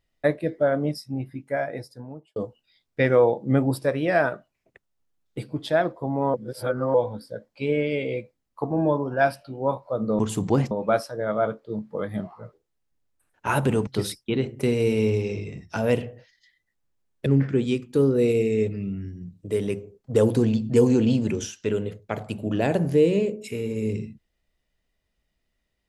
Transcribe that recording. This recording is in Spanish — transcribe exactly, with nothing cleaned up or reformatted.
Que para mí significa este mucho, pero me gustaría escuchar cómo suena tu voz, o sea, qué, cómo modulas tu voz cuando Por supuesto. vas a grabar tú, por ejemplo. Ah, pero Que si s- quieres te... A ver, en un proyecto de, mm, de, lec- de, audioli- de audiolibros, pero en particular de, eh,